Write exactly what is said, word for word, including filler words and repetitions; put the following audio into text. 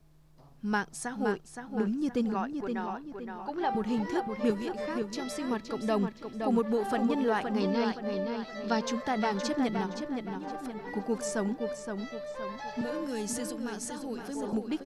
Mạng xã hội, đúng như tên gọi của nó, cũng là một hình thức biểu hiện khác trong sinh hoạt cộng đồng của một bộ phận nhân loại ngày nay, và chúng ta đang chấp nhận nó của cuộc sống. Mỗi người sử dụng mạng xã hội với một mục đích